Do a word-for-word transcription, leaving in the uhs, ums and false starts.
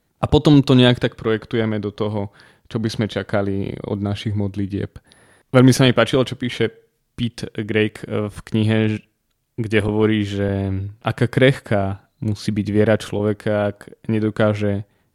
A potom to nejak tak projektujeme do toho, čo by sme čakali od našich modlitieb. Veľmi sa mi páčilo, čo píše Pete Greig v knihe, kde hovorí, že aká krehká musí byť viera človeka, ak nedokáže